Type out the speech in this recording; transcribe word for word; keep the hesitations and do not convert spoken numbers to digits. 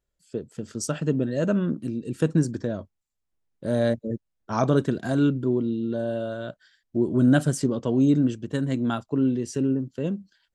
في في, في صحة البني آدم، ال- الفتنس بتاعه، آه، عضلة القلب وال والنفس يبقى طويل، مش بتنهج مع كل سلم، فاهم؟